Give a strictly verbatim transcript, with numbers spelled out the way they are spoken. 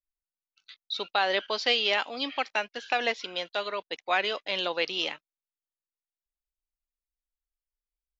Su padre poseía un importante establecimiento agropecuario en Lobería.